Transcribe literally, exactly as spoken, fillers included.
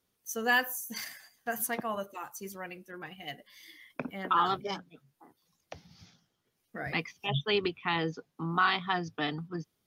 so that's that's like all the thoughts he's running through my head, and all um, of that. Right. Especially because my husband was